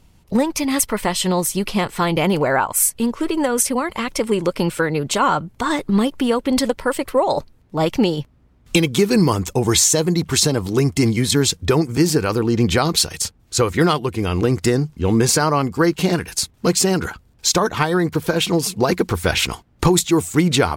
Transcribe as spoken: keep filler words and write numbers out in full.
LinkedIn has professionals you can't find anywhere else, including those who aren't actively looking for a new job, but might be open to the perfect role, like me. In a given month, over seventy percent of LinkedIn users don't visit other leading job sites. So if you're not looking on LinkedIn, you'll miss out on great candidates, like Sandra. Start hiring professionals like a professional. Post your free job